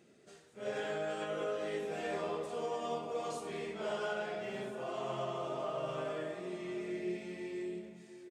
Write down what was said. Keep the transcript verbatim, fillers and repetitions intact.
Verily, Theotokos, we magnify.